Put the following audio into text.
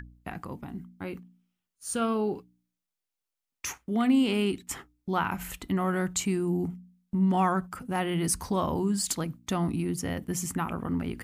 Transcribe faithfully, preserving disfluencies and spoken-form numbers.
back open, right? So twenty-eight left in order to mark that it is closed. Like, don't use it. This is not a runway you